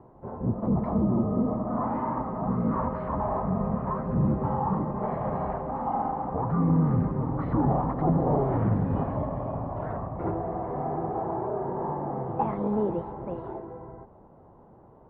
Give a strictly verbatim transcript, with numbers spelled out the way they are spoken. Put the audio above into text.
Erledigt, Bär.